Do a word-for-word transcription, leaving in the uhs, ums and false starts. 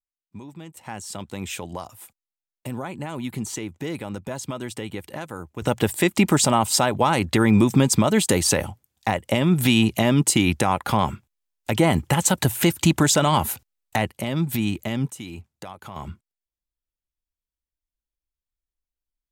Movement has something she'll love. And right now you can save big on the best Mother's Day gift ever with up to fifty percent off site-wide during Movement's Mother's Day sale at M V M T dot com. Again, that's up to fifty percent off at M V M T dot com.